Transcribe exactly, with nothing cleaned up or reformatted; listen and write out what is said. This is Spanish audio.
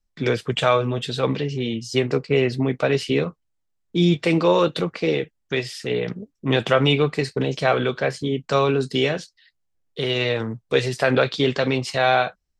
lo he escuchado en muchos hombres y siento que es muy parecido. Y tengo otro que, pues, eh, mi otro amigo que es con el que hablo casi todos los días, eh, pues estando aquí, él también se ha